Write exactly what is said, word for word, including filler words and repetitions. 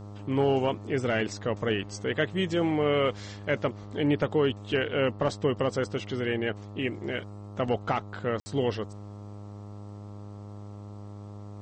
нового израильского правительства. И, как видим, это не такой простой процесс с точки зрения и того, как сложится